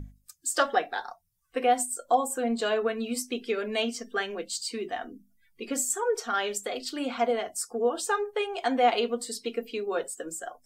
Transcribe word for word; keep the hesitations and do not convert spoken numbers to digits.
Stuff like that. The guests also enjoy when you speak your native language to them, because sometimes they actually had it at school or something and they're able to speak a few words themselves.